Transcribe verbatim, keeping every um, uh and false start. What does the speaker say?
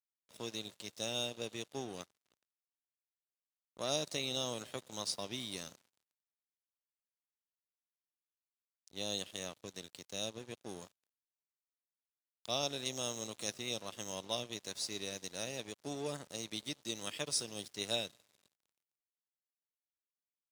خذ الكتاب بقوة وآتيناه الحكم صبيا. يا يحيى خذ الكتاب بقوة. قال الإمام ابن كثير رحمه الله في تفسير هذه الآية: بقوة أي بجد وحرص واجتهاد.